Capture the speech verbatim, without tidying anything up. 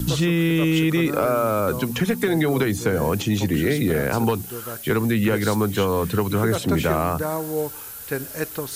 진실이 아, 좀 퇴색되는 경우도 있어요. 진실이. 예, 한번 여러분들 이야기를 한번 저 들어보도록 하겠습니다.